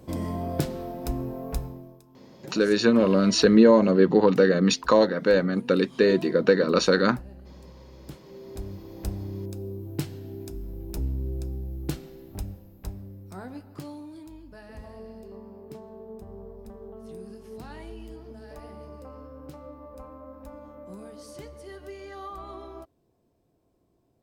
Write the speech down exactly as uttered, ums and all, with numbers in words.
Hitleri sõnul on Semjonovi puhul tegemist K G B mentaliteediga tegelasega.